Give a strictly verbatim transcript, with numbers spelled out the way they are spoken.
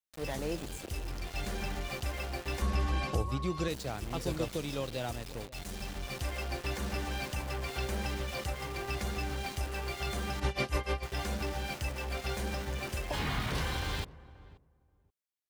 urale ediții. Ovidiu Grecean, a conductorilor de la metrou.